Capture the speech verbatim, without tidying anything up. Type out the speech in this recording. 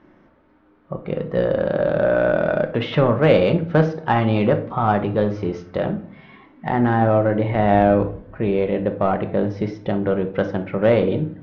Okay, the to show rain, first I need a particle system, and I already have created the particle system to represent rain.